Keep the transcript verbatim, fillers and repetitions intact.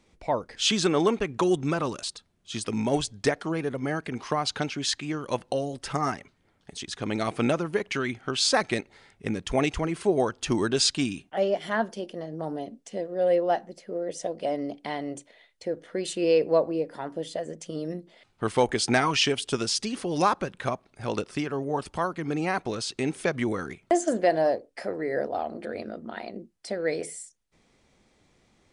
Park. She's an Olympic gold medalist. She's the most decorated American cross-country skier of all time. And she's coming off another victory, her second, in the twenty twenty-four Tour de Ski. I have taken a moment to really let the tour soak in and to appreciate what we accomplished as a team. Her focus now shifts to the Stiefel Loppet Cup, held at Theodore Wirth Park in Minneapolis in February. This has been a career-long dream of mine, to race